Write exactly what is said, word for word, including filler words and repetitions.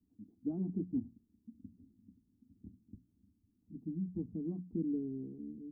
Dernière question. C'était juste pour savoir quel...